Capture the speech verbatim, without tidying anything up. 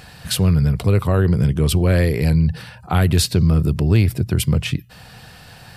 next one, and then a political argument, and then it goes away. And I just am of the belief that there's much